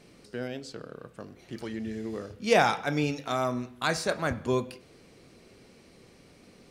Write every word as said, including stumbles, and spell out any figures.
Experience or from people you knew? Or? Yeah, I mean, um, I set my book